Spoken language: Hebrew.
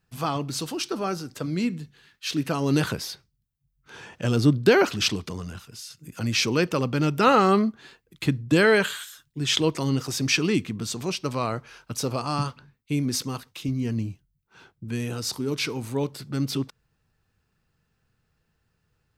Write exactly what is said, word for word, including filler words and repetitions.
אבל בסופו של דבר זה תמיד שליטה על הנכס. אלא זו דרך לשלוט על הנכס. אני שולט על הבן אדם כדרך לשלוט על הנכסים שלי, כי בסופו של דבר הצוואה היא מסמך קנייני, והזכויות שעוברות באמצעות